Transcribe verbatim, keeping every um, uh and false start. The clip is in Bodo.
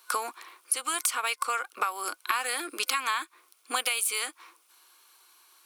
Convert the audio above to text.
खौ जोबोद साबायखर बावो आरो बिथाङा मोदाइजो